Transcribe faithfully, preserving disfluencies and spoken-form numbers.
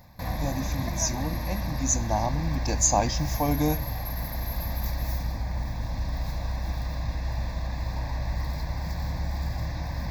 Per Definition enden diese Namen mit der Zeichenfolge